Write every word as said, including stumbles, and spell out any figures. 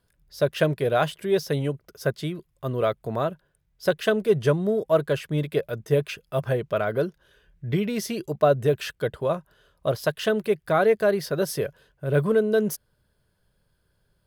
सक्षम के राष्ट्रीय संयुक्त सचिव अनुराग कुमार, सक्षम के जम्मू और कश्मीर के अध्यक्ष अभय परागल, डीडीसी उपाध्यक्ष कठुआ और सक्षम के कार्यकारी सदस्य रघुनंदन